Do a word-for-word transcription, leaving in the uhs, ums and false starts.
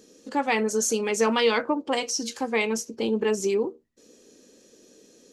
cavernas, assim, mas é o maior complexo de cavernas que tem no Brasil.